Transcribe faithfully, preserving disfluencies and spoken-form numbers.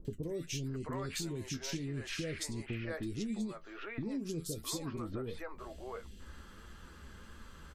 Впрочем, не просили течение счастья и полноты жизни, нужно совсем другое.